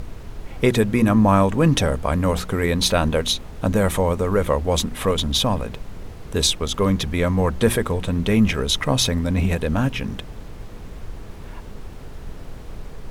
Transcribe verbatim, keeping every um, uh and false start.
It had been a mild winter by North Korean standards, and therefore the river wasn't frozen solid. This was going to be a more difficult and dangerous crossing than he had imagined.